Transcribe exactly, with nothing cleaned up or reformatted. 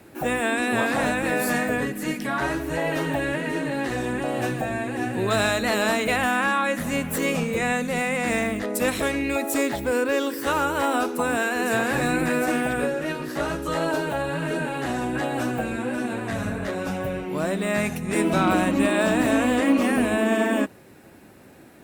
وحذفتك عذاب ولا يا عزتي يا ليت تحن وتجبر الخاطر ولا اكذب عليك.